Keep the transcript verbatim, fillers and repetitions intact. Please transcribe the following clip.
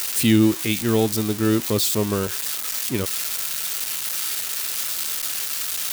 few eight-year-olds in the group. Most of them are, you know,